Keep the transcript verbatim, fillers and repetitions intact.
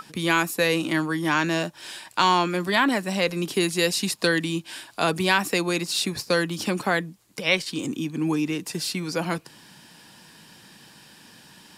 Beyonce and Rihanna. Um, and Rihanna hasn't had any kids yet. She's thirty. Uh, Beyonce waited till she was thirty. Kim Kardashian even waited till she was in her